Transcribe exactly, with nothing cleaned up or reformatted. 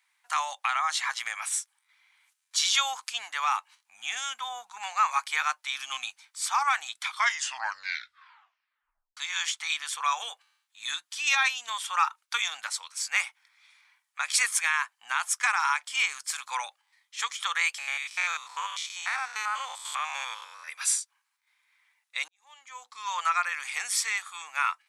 を表し始めます。地上付近では入道雲が湧き上がっているのに、さらに高い空に浮遊している空を雪合の空というんだそうですね。まあ、季節が夏から秋へ移る頃、初期と冷気が行き交うこの時期ならではの空模様でございます。え日本上空を流れる偏西風が